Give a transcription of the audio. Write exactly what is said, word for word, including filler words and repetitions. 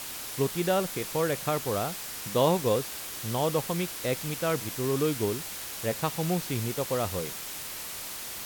প্ৰতিডাল শেষৰ ৰেখাৰ পৰা দহ গজ (ন দশমিক এক মিটাৰ) ভিতৰলৈ গ'ল ৰেখাসমূহ চিহ্নিত কৰা হয়।